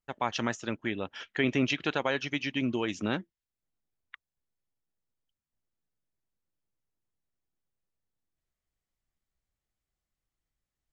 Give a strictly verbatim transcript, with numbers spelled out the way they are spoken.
A parte é mais tranquila. Porque eu entendi que o teu trabalho é dividido em dois, né?